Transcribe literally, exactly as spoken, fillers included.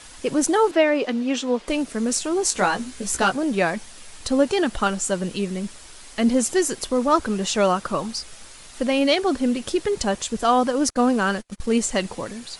It was no very unusual thing for Mister Lestrade, of Scotland Yard, to look in upon us of an evening, and his visits were welcome to Sherlock Holmes, for they enabled him to keep in touch with all that was going on at the police headquarters.